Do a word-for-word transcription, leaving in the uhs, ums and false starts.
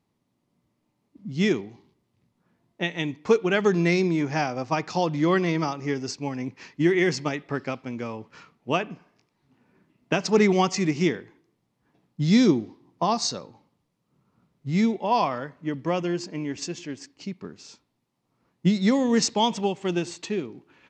you and put whatever name you have. If I called your name out here this morning, your ears might perk up and go, what? That's what he wants you to hear. You also. You are your brothers and your sisters' keepers. You are responsible for this too.